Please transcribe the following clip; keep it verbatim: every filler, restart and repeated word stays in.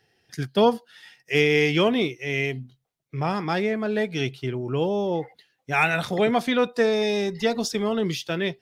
לטוב. יוני, מה יהיה עם אלגרי? כאילו, לא... אנחנו רואים אפילו את דייגו סימאונה משתנה.